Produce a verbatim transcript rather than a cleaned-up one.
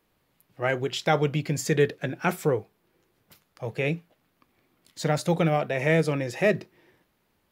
right? Which that would be considered an afro, okay? So that's talking about the hairs on his head.